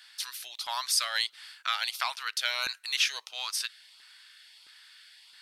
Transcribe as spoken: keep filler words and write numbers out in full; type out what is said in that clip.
from full time, sorry, uh, and he failed to return. Initial reports said